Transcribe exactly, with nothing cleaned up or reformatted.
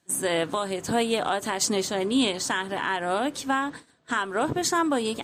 واحدهای آتش نشانی شهر عراق و همراه بشن با یک